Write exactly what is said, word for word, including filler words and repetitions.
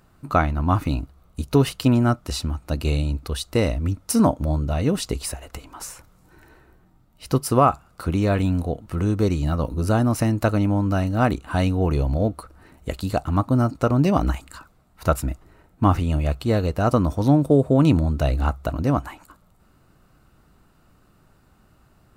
今回のマフィン、糸引きになってしまった原因としてみっつの問題を指摘されています。ひとつはクリアリンゴ、ブルーベリーなど具材の選択に問題があり、配合量も多く焼きが甘くなったのではないか。ふたつめ、マフィンを焼き上げた後の保存方法に問題があったのではないか。